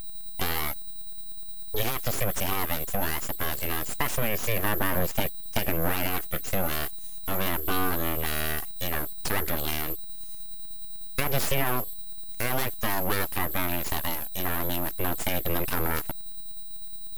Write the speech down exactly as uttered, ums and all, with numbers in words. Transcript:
Uh, you have to see what you have in too, I suppose, you know, especially when you see Harbaugh, who's take, taken right after Tua over that ball in, uh, you know, Wonderland. I just, you know, I like the wild card variants of it, you know what I mean, with no tape and then coming off